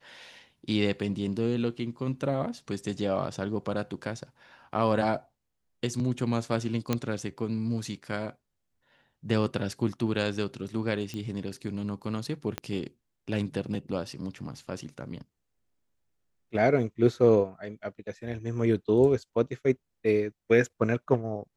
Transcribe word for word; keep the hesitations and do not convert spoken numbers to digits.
y dependiendo de lo que encontrabas, pues te llevabas algo para tu casa. Ahora es mucho más fácil encontrarse con música de otras culturas, de otros lugares y géneros que uno no conoce porque la internet lo hace mucho más fácil también. Claro, incluso hay aplicaciones, el mismo YouTube, Spotify, te puedes poner como